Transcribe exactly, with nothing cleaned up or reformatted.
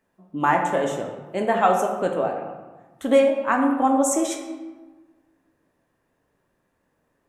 my treasure in the house of Kotwari. Today I am in conversation